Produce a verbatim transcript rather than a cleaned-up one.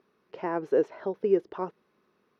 calves as healthy as possible.